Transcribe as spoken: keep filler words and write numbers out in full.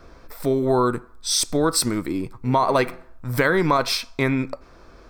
forward sports movie, mo- like very much in